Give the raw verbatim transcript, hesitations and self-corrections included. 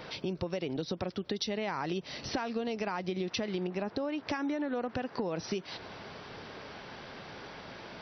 Impoverendo soprattutto i cereali, salgono i gradi e gli uccelli migratori cambiano i loro percorsi.